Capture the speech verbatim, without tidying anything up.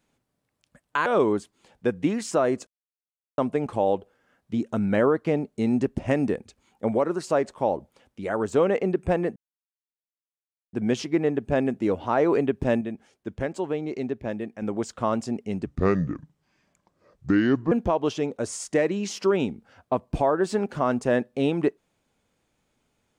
shows that these sites are something called the American Independent. And what are the sites called? The Arizona Independent, the Michigan Independent, the Ohio Independent, the Pennsylvania Independent, and the Wisconsin Independent. They have been publishing a steady stream of partisan content aimed at